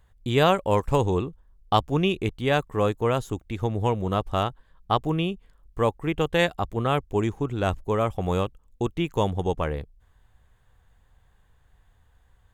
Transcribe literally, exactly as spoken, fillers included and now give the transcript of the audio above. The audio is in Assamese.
ইয়াৰ অৰ্থ হ'ল আপুনি এতিয়া ক্ৰয় কৰা চুক্তিসমূহৰ মুনাফা আপুনি প্ৰকৃততে আপোনাৰ পৰিশোধ লাভ কৰাৰ সময়ত অতি কম হ'ব পাৰে।